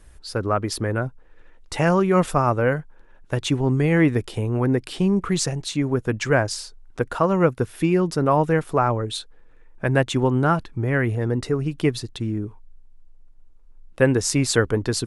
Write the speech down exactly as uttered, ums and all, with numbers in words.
said Labismena. "Tell your father that you will marry the king when the king presents you with a dress, the color of the fields and all their flowers, and that you will not marry him until he gives it to you." Then the sea serpent disappeared.